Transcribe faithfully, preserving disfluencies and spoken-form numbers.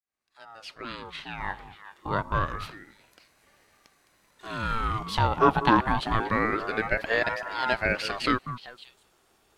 this range here, we're above. Um, so Alpha Dino is above the limit of the universe.